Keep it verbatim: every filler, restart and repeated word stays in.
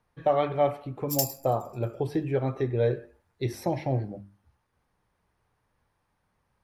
Le paragraphe qui commence par « La procédure intégrée » est sans changement.